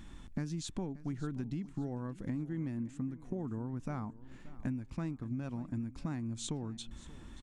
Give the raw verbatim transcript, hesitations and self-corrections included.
As he spoke, we heard the deep roar of angry men from the corridor without, and the clank of metal and the clang of swords.